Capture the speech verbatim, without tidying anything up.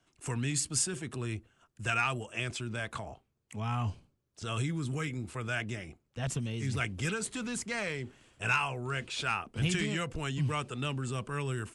for me specifically, that I will answer that call. Wow. So he was waiting for that game. That's amazing. He was like, get us to this game, and I'll wreck shop. And he to did. your point, you brought the numbers up earlier.